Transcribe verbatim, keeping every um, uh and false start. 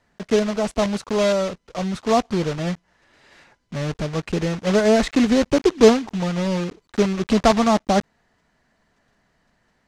querendo gastar a, muscula, a musculatura, né? né? Tava querendo. Eu acho que ele veio até do banco, mano. Quem tava no ataque